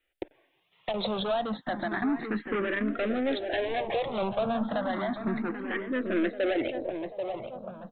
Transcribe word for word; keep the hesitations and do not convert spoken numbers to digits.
Els usuaris catalans es trobaran còmodes en un entorn on poden treballar sense obstacles en la seva llengua.